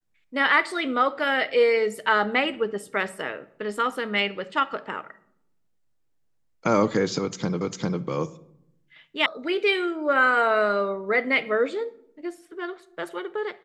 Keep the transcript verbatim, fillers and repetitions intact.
Now, actually, mocha is uh, made with espresso, but it's also made with chocolate powder. Oh, okay. So it's kind of it's kind of both. Yeah, we do uh redneck version, I guess is the best, best way to put it.